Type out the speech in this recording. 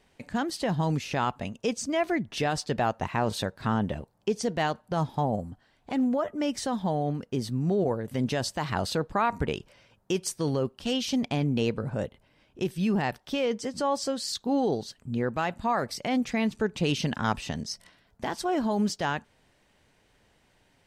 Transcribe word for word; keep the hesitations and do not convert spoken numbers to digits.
When it comes to home shopping, it's never just about the house or condo. It's about the home. And what makes a home is more than just the house or property. It's the location and neighborhood. If you have kids, it's also schools, nearby parks, and transportation options. That's why Homes dot com